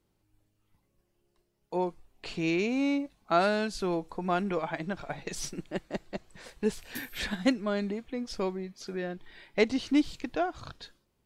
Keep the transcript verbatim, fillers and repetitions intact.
Okay, also Kommando einreißen. Das scheint mein Lieblingshobby zu werden. Hätte ich nicht gedacht.